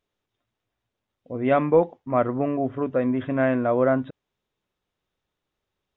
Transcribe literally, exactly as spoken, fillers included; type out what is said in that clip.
Odhiambok marbungu fruta indigenaren laborantza eremuak dauka.